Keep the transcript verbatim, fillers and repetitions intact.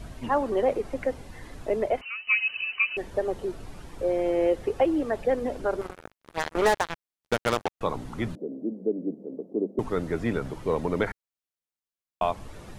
نحاول نلاقي سكك ان احنا السمكي في اي مكان نقدر نلعب. ده كلام محترم جدا جدا جدا. دكتوره شكرا جزيلا دكتوره منى محي